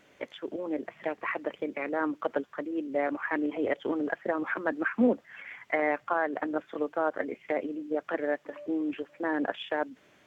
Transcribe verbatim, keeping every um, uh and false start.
شؤون الأسرى تحدث للإعلام قبل قليل محامي هيئة شؤون الأسرى محمد محمود، قال أن السلطات الإسرائيلية قررت تسليم جثمان الشاب